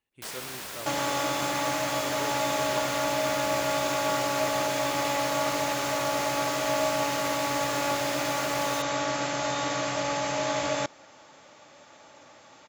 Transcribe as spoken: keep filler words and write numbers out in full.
He suddenly stopped.